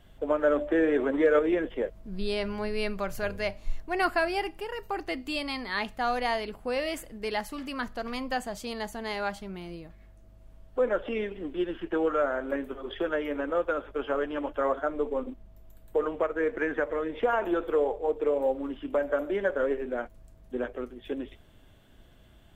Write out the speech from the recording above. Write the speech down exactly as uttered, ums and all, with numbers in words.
¿Cómo andan ustedes? Buen día a la audiencia. Bien, muy bien, por suerte. Bueno, Javier, ¿qué reporte tienen a esta hora del jueves de las últimas tormentas allí en la zona de Valle Medio? Bueno, sí, bien hiciste vos la, la introducción ahí en la nota. Nosotros ya veníamos trabajando con, con un parte de prensa provincial y otro otro municipal también a través de, la, de las protecciones